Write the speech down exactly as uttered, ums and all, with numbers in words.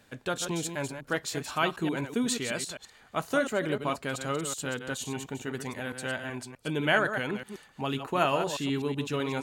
a Dutch News and Brexit haiku enthusiast, our third regular podcast host, uh, Dutch News contributing editor and an American, Molly Quell. She will be joining us